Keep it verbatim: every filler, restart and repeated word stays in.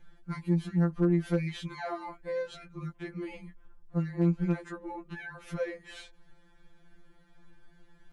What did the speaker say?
I can see her pretty face now as it looked at me with an impenetrable dear face.